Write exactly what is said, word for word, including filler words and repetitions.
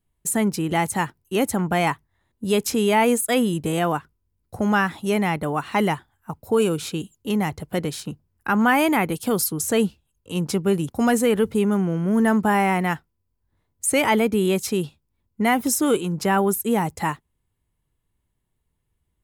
son jelata, ya tambaya, ya ce ya yi tsayi da yawa, kuma yana da wahala a koyaushe ina tafe da shi. Amma yana da kyau sosai, in ji biri, kuma zai rufe min mummunan bayana. Sai alade ya ce, na fi so in ja wutsiyata.